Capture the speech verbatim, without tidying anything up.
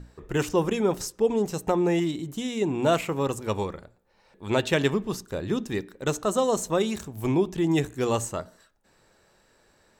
Пришло время вспомнить основные идеи нашего разговора. В начале выпуска Людвиг рассказал о своих внутренних голосах.